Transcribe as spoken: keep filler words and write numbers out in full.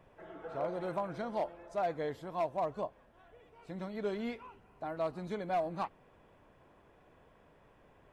挑一个对方的身后，再给十号霍尔克，形成一对一。但是到禁区里面，我们看